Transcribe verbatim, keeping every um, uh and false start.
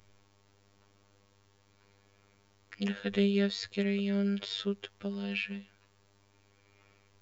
дахадаевский район суд положи